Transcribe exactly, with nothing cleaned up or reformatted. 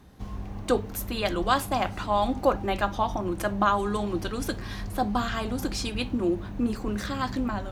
จุกเสียดหรือว่าแสบท้องกดในกระเพาะของหนูจะเบาลงหนูจะรู้สึกสบายรู้สึกชีวิตหนูมีคุณค่าขึ้นมาเลย